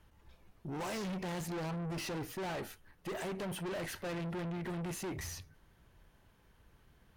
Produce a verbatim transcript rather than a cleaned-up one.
While it has long shelf life, the items will expire in twenty twenty-six.